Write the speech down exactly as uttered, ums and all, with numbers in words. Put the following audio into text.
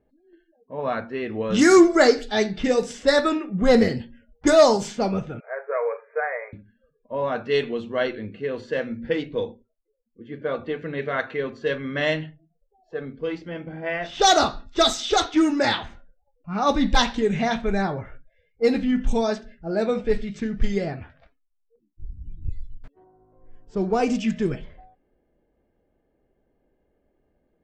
All I did was... You raped and killed seven women. Girls, some of them. As I was saying, all I did was rape and kill seven people. Would you feel differently if I killed seven men? Seven policemen, perhaps? Shut up! Just shut your mouth! I'll be back in half an hour. Interview paused eleven fifty-two p m So why did you do it?